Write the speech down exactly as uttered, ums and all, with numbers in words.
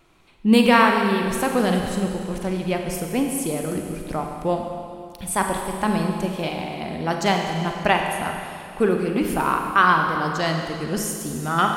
negargli questa cosa, nessuno può portargli via questo pensiero. Lui purtroppo sa perfettamente che la gente non apprezza quello che lui fa, ha della gente che lo stima